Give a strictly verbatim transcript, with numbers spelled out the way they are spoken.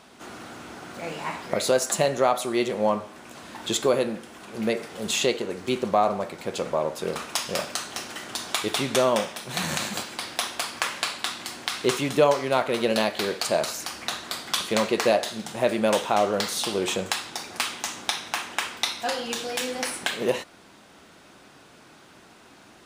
Very accurate. All right, so that's ten drops of reagent one. Just go ahead and make and shake it, like beat the bottom like a ketchup bottle too. Yeah. If you don't, if you don't, you're not going to get an accurate test. If you don't get that heavy metal powder in solution. Oh, you usually do this? Yeah.